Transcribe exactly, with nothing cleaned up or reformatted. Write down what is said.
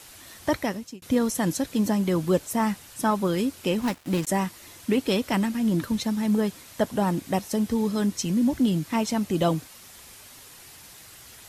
Tất cả các chỉ tiêu sản xuất kinh doanh đều vượt xa so với kế hoạch đề ra. Lũy kế cả năm hai nghìn không trăm hai mươi, tập đoàn đạt doanh thu hơn chín mươi mốt nghìn hai trăm tỷ đồng,